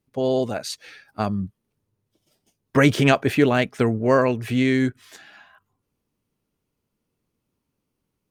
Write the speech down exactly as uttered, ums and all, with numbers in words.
that's um, breaking up, if you like, their worldview.